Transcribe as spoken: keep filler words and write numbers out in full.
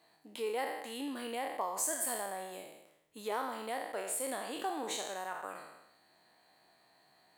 गेल्या तीन महिन्यात पाऊसच झाला नाहीये. या महिन्यात पैसे नाही कमवू शकणार आपण.